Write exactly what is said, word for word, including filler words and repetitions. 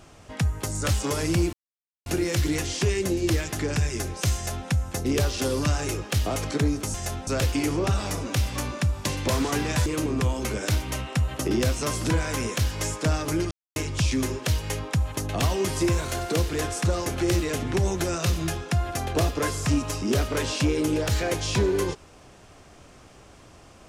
За свои прегрешения каюсь, я желаю открыться и вам. Помоля немного, я за здравие ставлю свечу. А у тех, кто предстал перед Богом, попросить я прощения хочу.